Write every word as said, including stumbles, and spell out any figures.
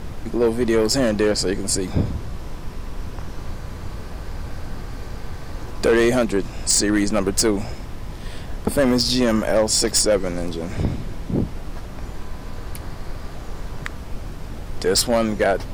little videos here and there so you can see. thirty-eight hundred series number two, the famous G M L sixty-seven engine. This one got